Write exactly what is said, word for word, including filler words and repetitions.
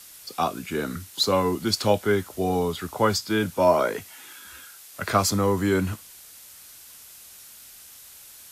at the gym. So this topic was requested by a Casanovian.